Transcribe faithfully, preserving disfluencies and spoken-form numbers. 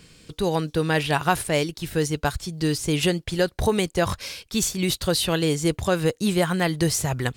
Tout rend hommage à Raphaël qui faisait partie de ces jeunes pilotes prometteurs qui s'illustrent sur les épreuves hivernales de sable.